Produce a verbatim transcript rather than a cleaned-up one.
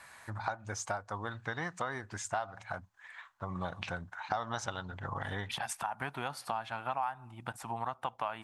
طيب حد استع طب انت ليه طيب تستعبد حد؟ طب ما انت أنت حاول مثلا اللي هو ايه. مش هستعبده يا اسطى، هشغله عندي بس بمرتب ضعيف.